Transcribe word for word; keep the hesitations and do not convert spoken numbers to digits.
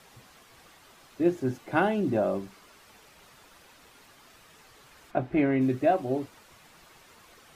This is kind of appearing the devil